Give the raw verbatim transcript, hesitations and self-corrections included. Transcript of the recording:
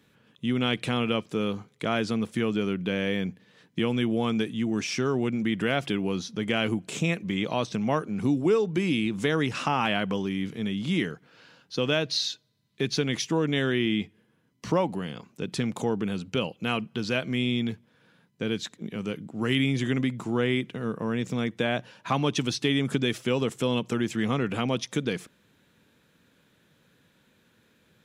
You and I counted up the guys on the field the other day, and the only one that you were sure wouldn't be drafted was the guy who can't be, Austin Martin, who will be very high, I believe, in a year. So that's it's an extraordinary program that Tim Corbin has built. Now, does that mean that it's you know that ratings are going to be great or, or anything like that? How much of a stadium could they fill? They're filling up thirty-three hundred. How much could they fill?